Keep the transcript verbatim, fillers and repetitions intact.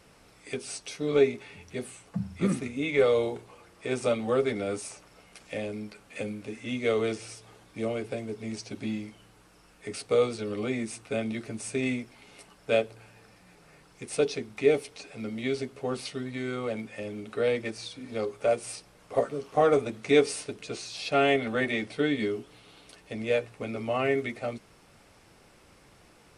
It's truly, if if the ego is unworthiness, and and the ego is the only thing that needs to be exposed and released, then you can see that it's such a gift, and the music pours through you. And and Greg, it's you know that's part of part of the gifts that just shine and radiate through you. And yet, when the mind becomes